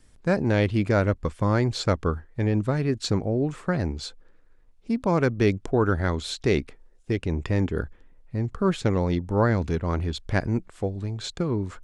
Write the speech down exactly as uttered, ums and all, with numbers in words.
That night he got up a fine supper and invited some old friends. He bought a big porterhouse steak, thick and tender, and personally broiled it on his patent folding stove.